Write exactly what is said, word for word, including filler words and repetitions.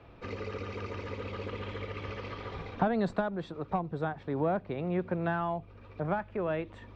Having established that the pump is actually working, you can now evacuate